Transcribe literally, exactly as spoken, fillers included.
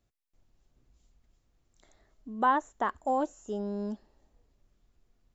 баста осень